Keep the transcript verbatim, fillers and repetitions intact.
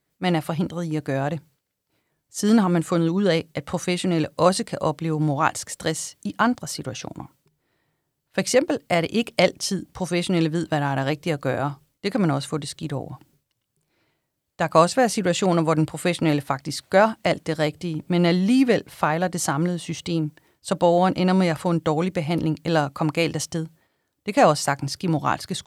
men er forhindret i at gøre det. Siden har man fundet ud af, at professionelle også kan opleve moralsk stress i andre situationer. For eksempel er det ikke altid, professionelle ved, hvad der er det rigtige at gøre. Det kan man også få det skidt over. Der kan også være situationer, hvor den professionelle faktisk gør alt det rigtige, men alligevel fejler det samlede system, så borgeren ender med at få en dårlig behandling eller komme galt afsted. Det kan også sagtens give moralske